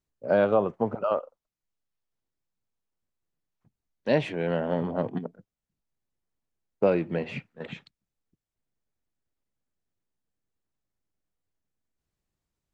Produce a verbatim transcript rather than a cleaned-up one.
آه غلط، ممكن اه. ماشي ما- ما- ما- طيب ماشي ماشي.